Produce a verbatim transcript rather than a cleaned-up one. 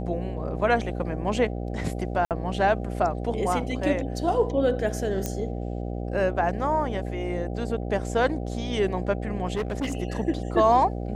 bon, euh, voilà, je l'ai quand même mangé. C'était pas mangeable, enfin pour Et moi. c'était Après, que pour toi ou pour d'autres personnes aussi? euh, bah non, il y avait deux autres personnes qui euh, n'ont pas pu le manger parce que c'était trop piquant.